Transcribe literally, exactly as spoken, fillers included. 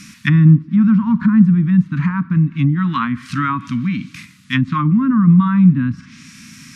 And, you know, there's all kinds of events that happen in your life throughout the week. And so I want to remind us